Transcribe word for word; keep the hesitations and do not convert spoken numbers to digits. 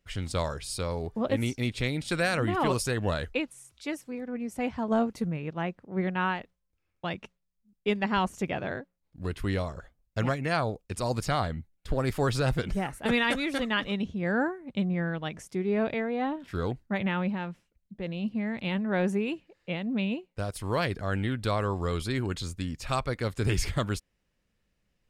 options are. So well, any any change to that, or no, you feel the same way? It's just weird when you say hello to me, like we're not like in the house together. Which we are. And yeah. right now, it's all the time, twenty-four seven. Yes. I mean, I'm usually not in here, in your like studio area. True. Right now we have Benny here and Rosie and me. That's right. Our new daughter, Rosie, which is the topic of today's conversation.